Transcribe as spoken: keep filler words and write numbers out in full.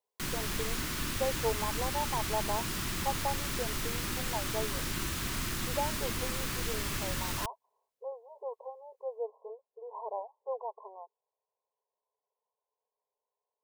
Camping जायखौ माब्लाबा माब्लाबा कम्पानि केम्पिं बुंनाय जायो। जिदाइन जौथाइनि गिबिनिफ्राय लाना नैजि जौथाइनि गेजेरसिम बिहाराव जौगाखाङो।